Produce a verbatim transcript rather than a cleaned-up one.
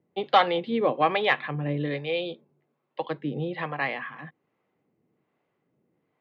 นี่ตอนนี้ที่บอกว่าไม่อยากทำอะไรเลยนี่ ปกตินี่ทำอะไรอะคะ?